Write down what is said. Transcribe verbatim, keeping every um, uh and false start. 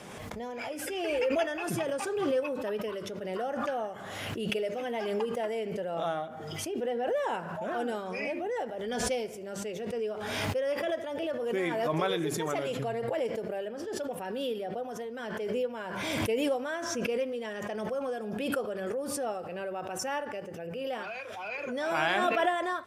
No, no, sí, bueno, no sé, a los hombres les gusta, viste, que le chupen el orto y que le pongan la lengüita adentro. Ah. Sí, pero es verdad, ah, ¿o no? ¿Sí? Es verdad, pero no sé, si no sé, yo te digo, pero déjalo tranquilo porque sí, nada, con mal le decimos con el, ¿cuál es tu problema? Nosotros somos familia, podemos hacer más, te digo más, te digo más, si querés, mira, hasta nos podemos dar un pico con el ruso, que no lo va a pasar, quédate tranquila. A ver, a ver. No, a ver. no, pará, no.